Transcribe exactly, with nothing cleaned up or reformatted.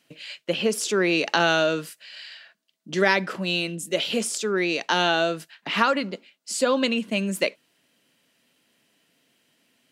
the history of drag queens, the history of how did so many things that